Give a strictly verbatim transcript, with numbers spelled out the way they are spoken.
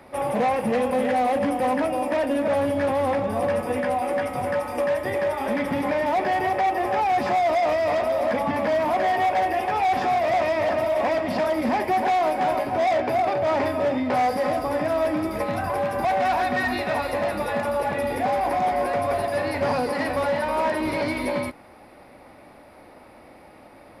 राधे मैया आज का मंगल गाइया, मिट गया मेरे मन का शोर, मिट गया मेरे मन का शोर, और शाही है गदा को पता है मेरी राधे मैया आई, पता है मेरी राधे मैया आई, मेरी राधे मैया आई।